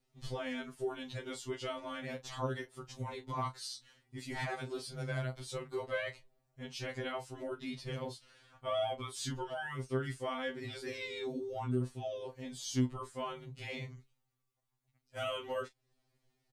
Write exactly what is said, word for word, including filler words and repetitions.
plan for Nintendo Switch Online at Target for twenty bucks. If you haven't listened to that episode, go back and check it out for more details. Uh, but Super Mario thirty-five is a wonderful and super fun game. On March